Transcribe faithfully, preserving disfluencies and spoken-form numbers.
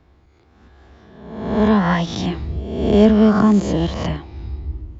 рахи первые концерты